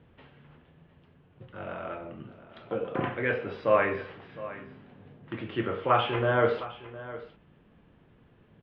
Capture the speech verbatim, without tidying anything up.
Um, but I guess the size, the size, you could keep a flash in there.